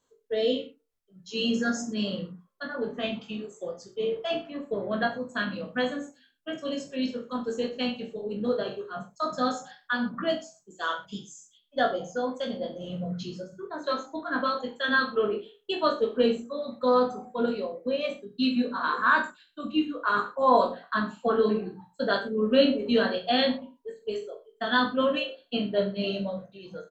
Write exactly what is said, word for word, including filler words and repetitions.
Pray in Jesus' name. Father, we thank you for today. Thank you for a wonderful time in your presence. Great Holy Spirit, we've come to say thank you, for we know that you have taught us, and great is our peace. Be thou exalted in the name of Jesus. Soon as you have spoken about eternal glory, give us the grace, oh God, to follow your ways, to give you our hearts, to give you our all, and follow you, so that we will reign with you at the end, the space of eternal glory, in the name of Jesus.